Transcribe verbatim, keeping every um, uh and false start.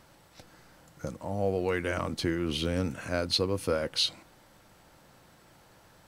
and all the way down to Zen, add some effects.